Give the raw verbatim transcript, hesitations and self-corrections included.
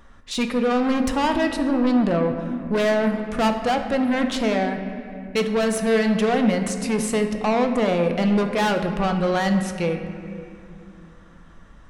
She could only totter to the window, where, propped up in her chair, it was her enjoyment to sit all day and look out upon the landscape.